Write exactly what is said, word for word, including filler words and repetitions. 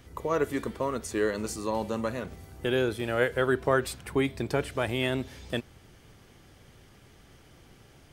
Quite a few components here, and this is all done by hand. It is. You know, every part's tweaked and touched by hand. And